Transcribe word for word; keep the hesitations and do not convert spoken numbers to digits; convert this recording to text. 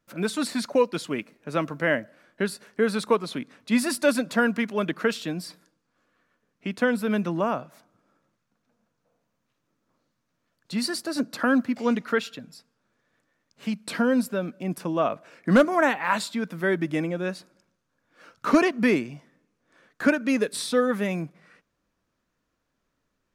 And this was his quote this week as I'm preparing. Here's, here's his quote this week. Jesus doesn't turn people into Christians. He turns them into love. Jesus doesn't turn people into Christians. He turns them into love. Remember when I asked you at the very beginning of this? Could it be, could it be that serving